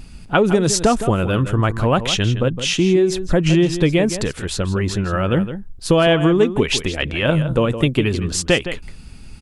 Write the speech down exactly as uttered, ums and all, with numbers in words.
I was going to stuff one of them for my collection, but she is prejudiced against it for some reason or other, so I have relinquished the idea, though I think it is a mistake.